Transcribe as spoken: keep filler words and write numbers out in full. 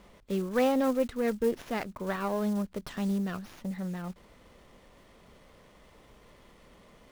They ran over to where Boots sat growling with the tiny mouse in her mouth.